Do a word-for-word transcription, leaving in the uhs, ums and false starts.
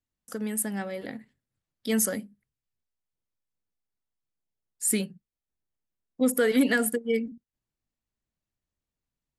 Comienzan a bailar. ¿Quién soy? Sí, justo adivinaste bien.